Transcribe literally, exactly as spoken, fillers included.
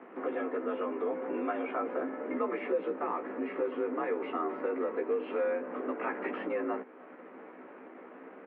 Niespodziankę dla rządu? Mają szansę? No myślę, że tak. Myślę, że mają szansę, dlatego że no praktycznie na